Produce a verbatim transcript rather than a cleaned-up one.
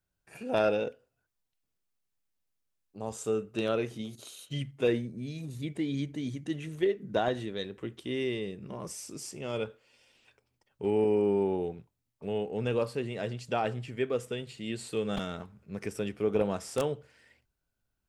Cara, nossa, tem hora que irrita, e irrita, irrita, irrita de verdade, velho. Porque, nossa senhora, o, o, o negócio a gente, a gente dá, a gente vê bastante isso na, na questão de programação.